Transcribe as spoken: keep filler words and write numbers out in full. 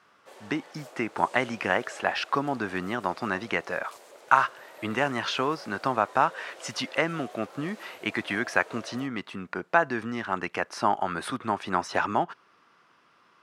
bit.ly slash comment devenir dans ton navigateur. Ah, une dernière chose, ne t'en va pas, si tu aimes mon contenu et que tu veux que ça continue mais tu ne peux pas devenir un des quatre cents en me soutenant financièrement,